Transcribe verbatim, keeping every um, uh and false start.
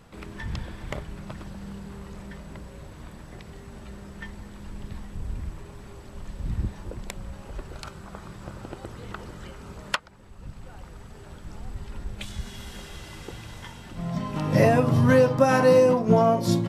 Everybody wants